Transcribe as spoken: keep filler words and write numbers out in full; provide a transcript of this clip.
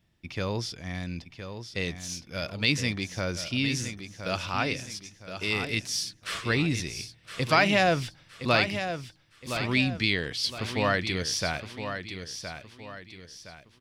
He kills and he kills. It's uh, amazing it's, because uh, he's amazing because the highest. He's the it, highest. It's crazy. It's crazy. If I have if like I have three like, beers like, before I do a set, before I do a set, before I do a set.